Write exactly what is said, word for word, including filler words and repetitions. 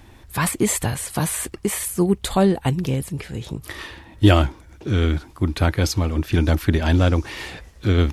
Was ist das? Was ist so toll an Gelsenkirchen? Ja, äh, guten Tag erstmal und vielen Dank für die Einladung. Äh,